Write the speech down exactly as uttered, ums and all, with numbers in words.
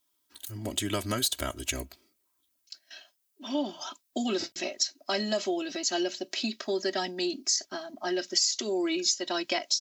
And what do you love most about the job? Oh, all of it. I love all of it. I love the people that I meet. Um, I love the stories that I get